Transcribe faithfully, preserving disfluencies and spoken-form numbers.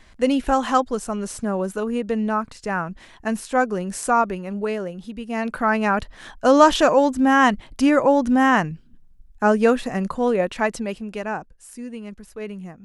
Then he fell helpless on the snow as though he had been knocked down, and struggling, sobbing, and wailing, he began crying out, "Elisha, old man! Dear old man!" Alyosha and Kolya tried to make him get up, soothing and persuading him.